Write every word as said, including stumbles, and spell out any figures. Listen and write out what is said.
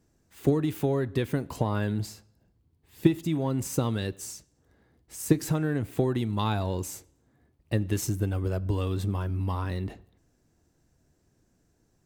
forty-four different climbs, fifty-one summits, six hundred forty miles, and this is the number that blows my mind.